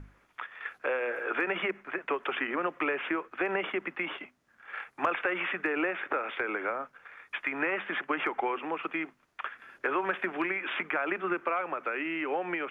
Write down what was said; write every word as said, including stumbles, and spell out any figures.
ε, δεν έχει, το, το συγκεκριμένο πλαίσιο δεν έχει επιτύχει. Μάλιστα έχει συντελέσει, θα σας έλεγα, στην αίσθηση που έχει ο κόσμος ότι εδώ μες στη Βουλή συγκαλύπτονται πράγματα ή όμοιος